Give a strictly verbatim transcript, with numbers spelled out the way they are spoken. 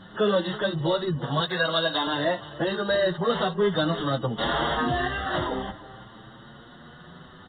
और जिसका बहुत ही धमाकेदार वाला गाना है, तो मैं थोड़ा सा आपको एक गाना सुनाता हूँ।